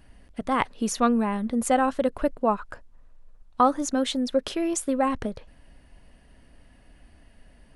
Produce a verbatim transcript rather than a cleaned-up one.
At that, he swung round and set off at a quick walk. All his motions were curiously rapid.